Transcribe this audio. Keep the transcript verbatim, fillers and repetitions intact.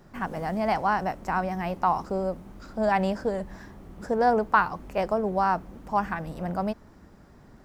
ถามไปแล้วเนี่ยแหละว่าแบบจะเอายังไงต่อคือคืออันนี้คือคือเลิกหรือเปล่าแกก็รู้ว่าพอถามอย่างนี้มันก็ไม่